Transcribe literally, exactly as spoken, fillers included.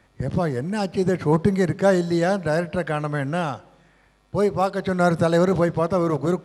எப்பா என்ன ஆச்சு, இதை ஷூட்டிங் இருக்கா இல்லையா டைரக்டரை காணமேன்னா போய் பார்க்க சொன்னார் தலைவர். போய் பார்த்தா ஒரு ஒரு